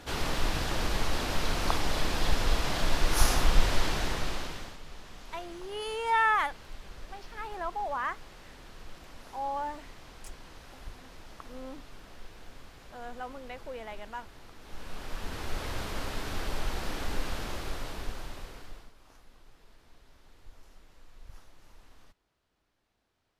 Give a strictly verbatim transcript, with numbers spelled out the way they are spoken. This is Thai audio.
ไอ้เหี้ยไม่ใช่แล้วป่ะวะโอ้ยอืมเออแล้วมึงได้คุยอะไรกันบ้าง